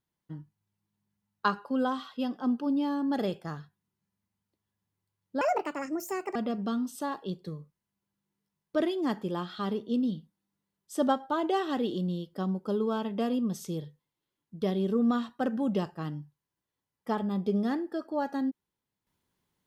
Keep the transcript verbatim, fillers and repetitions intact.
Akulah yang empunya mereka. Lalu berkatalah Musa kepada bangsa itu, peringatilah hari ini, sebab pada hari ini kamu keluar dari Mesir, dari rumah perbudakan, karena dengan kekuatan